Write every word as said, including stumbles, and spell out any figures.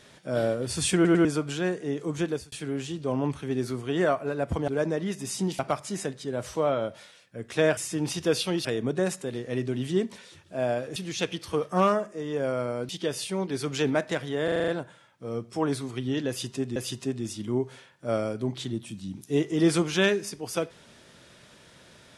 Euh, sociologie des objets et objets de la sociologie dans le monde privé des ouvriers. Alors, la, la première de l'analyse des significations, la partie, celle qui est à la fois euh, claire, c'est une citation elle est modeste, elle est, elle est d'Olivier, euh, du chapitre un et euh, signification des objets matériels euh, pour les ouvriers, la cité des, la cité des îlots, euh, donc qu'il étudie. Et, et les objets, c'est pour ça que